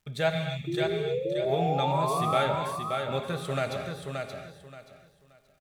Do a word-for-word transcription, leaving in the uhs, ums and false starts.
ପୂଜା ପୂଜା ଓମ୍ ନମଃ ଶିବାୟ ଶିବାୟ ମୋତେ ଶୁଣାଯାଏ ଶୁଣାଯାଏ